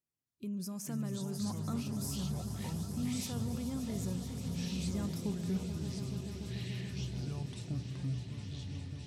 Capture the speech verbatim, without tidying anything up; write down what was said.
Et nous en sommes malheureusement inconscients. Nous ne savons rien des hommes, bien trop peu. Bien trop peu.